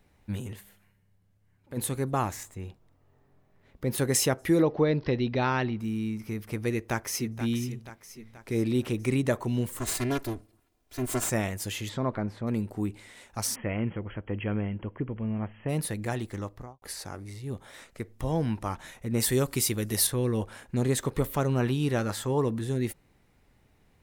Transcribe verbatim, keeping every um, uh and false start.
Milf. Penso che basti. Penso che sia più eloquente di Gali di, che, che vede Taxi B, taxi, taxi, taxi, che è lì che grida come un forsanato senza senso. Ci sono canzoni in cui ha senso questo atteggiamento, qui proprio non ha senso. È Gali che lo approxa, visivo, che pompa, e nei suoi occhi si vede solo: non riesco più a fare una lira da solo, ho bisogno di